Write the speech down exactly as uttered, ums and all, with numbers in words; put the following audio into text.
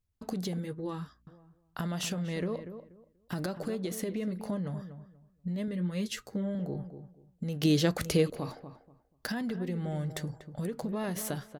kugemebwa amashomero agakwegyesa eby'emikono n'emirimo y'ekikungu nigeija kuteekwaho kandi buri muntu orikubaasa